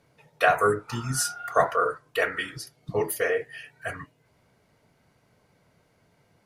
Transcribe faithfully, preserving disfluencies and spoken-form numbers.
Daverdisse proper, Gembes, Haute-Faye and